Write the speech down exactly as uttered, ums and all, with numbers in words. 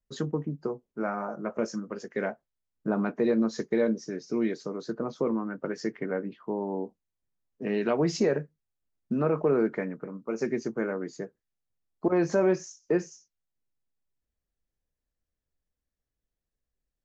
un poquito la, la frase, me parece que era, la materia no se crea ni se destruye, solo se transforma, me parece que la dijo eh, Lavoisier, no recuerdo de qué año, pero me parece que sí fue Lavoisier. Pues, ¿sabes? Es